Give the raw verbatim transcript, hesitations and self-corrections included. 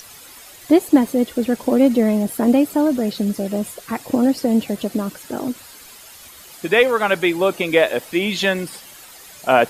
This message was recorded during a Sunday celebration service at Cornerstone Church of Knoxville. Today we're going to be looking at Ephesians uh,